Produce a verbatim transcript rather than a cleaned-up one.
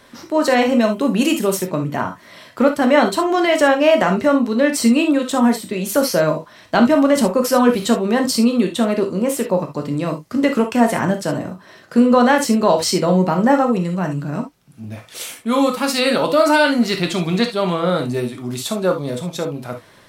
후보자의 해명도 미리 들었을 겁니다. 그렇다면 청문회장에 남편분을 증인 요청할 수도 있었어요. 남편분의 적극성을 비춰보면 증인 요청에도 응했을 것 같거든요. 근데 그렇게 하지 않았잖아요. 근거나 증거 없이 너무 막 나가고 있는 거 아닌가요? 네. 요 사실 어떤 사안인지 대충 문제점은 이제 우리 시청자분이나 청취자분 다